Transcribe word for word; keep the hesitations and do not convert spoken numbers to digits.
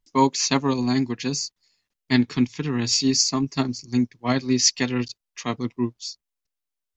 spoke several languages, and confederacies sometimes linked widely scattered tribal groups.